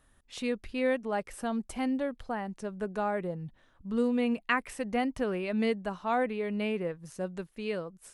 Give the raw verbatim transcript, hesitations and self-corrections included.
She appeared like some tender plant of the garden, blooming accidentally amid the hardier natives of the fields.